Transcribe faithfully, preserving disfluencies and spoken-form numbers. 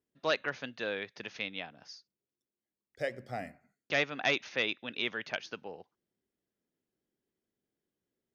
Black Griffin do to defend Giannis? Pack the paint. Gave him eight feet whenever he touched the ball.